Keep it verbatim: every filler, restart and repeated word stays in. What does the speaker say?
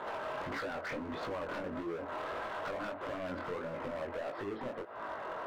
contraption. You just want to kind of do it. I don't have plans for it or anything like that, so you just want to